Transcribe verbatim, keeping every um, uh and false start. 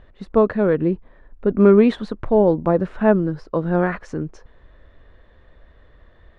She spoke hurriedly, but Maurice was appalled by the firmness of her accent.